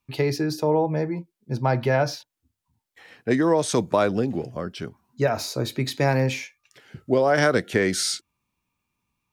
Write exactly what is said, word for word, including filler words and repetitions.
cases total, maybe, is my guess. Now, you're also bilingual, aren't you? Yes, I speak Spanish. Well, I had a case